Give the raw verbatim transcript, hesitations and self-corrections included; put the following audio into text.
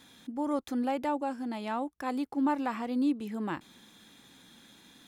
बर थुनलाइ दावगाहोनायाव काली कुमार लाहारीनि बिहोमा.